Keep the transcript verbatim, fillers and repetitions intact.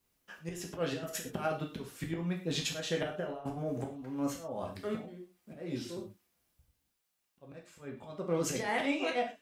nesse projeto que você tá do teu filme, que a gente vai chegar até lá, vamos, vamos, vamos nessa ordem. Então, uhum. é isso. Como é que foi? Conta pra você. Já quem é,